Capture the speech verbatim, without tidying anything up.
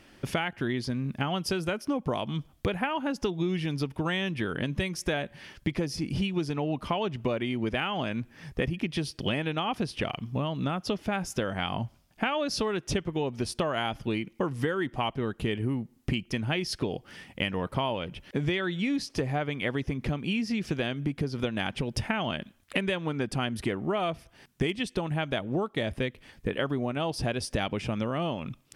factories, and Alan says that's no problem, but Hal has delusions of grandeur and thinks that because he was an old college buddy with Alan that he could just land an office job. Well, not so fast there, Hal. Hal is sort of typical of the star athlete or very popular kid who peaked in high school and or college. They are used to having everything come easy for them because of their natural talent. And then when the times get rough, they just don't have that work ethic that everyone else had established on their own.